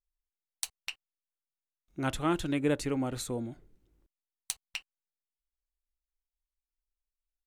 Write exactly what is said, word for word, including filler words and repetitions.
Ng'ato ka ng'ato nigi ratiro mar somo.